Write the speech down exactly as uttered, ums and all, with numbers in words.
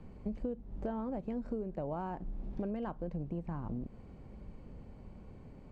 คือจะนอนตั้งแต่เที่ยงคืนแต่ว่ามันไม่หลับจนถึงตีสาม